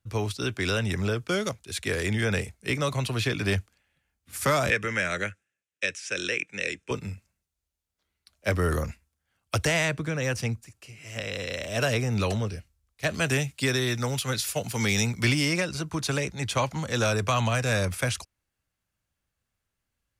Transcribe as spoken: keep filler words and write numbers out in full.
postede et billede af en hjemmelavet burger. Det sker i nyerne af. Ikke noget kontroversielt i det. Før jeg bemærker, at salaten er i bunden af burgeren. Og der begynder jeg at tænke, er der ikke en lov mod det? Kan man det? Giver det nogen som helst form for mening? Vil I ikke altid putte salaten i toppen, eller er det bare mig, der er fast?